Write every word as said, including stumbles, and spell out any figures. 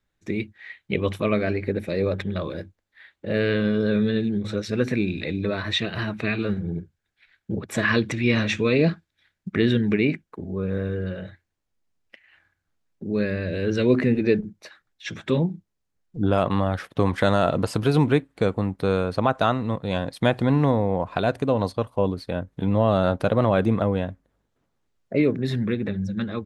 دي يبقى اتفرج عليه كده في اي وقت من الاوقات. آه، من المسلسلات ال- اللي بعشقها فعلا واتسحلت فيها شوية، بريزون بريك و و ذا ووكينج ديد، شفتهم؟ لا ما شفتهمش انا، بس بريزون بريك كنت سمعت عنه، يعني سمعت منه حلقات كده وانا صغير خالص، يعني لان هو تقريبا هو قديم قوي يعني. ايوه، بريزون بريك ده من زمان قوي.